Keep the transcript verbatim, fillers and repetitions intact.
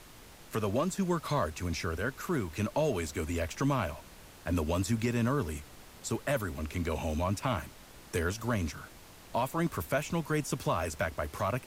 For the ones who work hard to ensure their crew can always go the extra mile, and the ones who get in early so everyone can go home on time, there's Grainger, offering professional-grade supplies backed by product